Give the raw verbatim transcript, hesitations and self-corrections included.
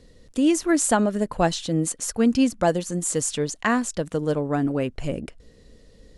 These were some of the questions Squinty's brothers and sisters asked of the little runaway pig.